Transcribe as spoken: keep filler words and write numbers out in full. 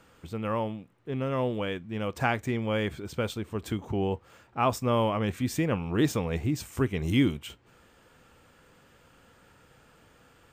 in their own in their own way, you know, tag team way, especially for Too Cool. Al Snow, I mean, if you've seen him recently, he's freaking huge.